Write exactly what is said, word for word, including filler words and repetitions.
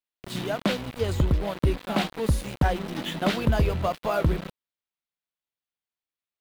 How many years we want they come go C I D? Now we know your papa